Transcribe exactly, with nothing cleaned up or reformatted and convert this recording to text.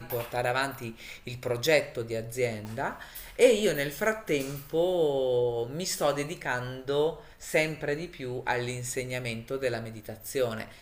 portare avanti il progetto di azienda, e io nel frattempo mi sto dedicando sempre di più all'insegnamento della meditazione.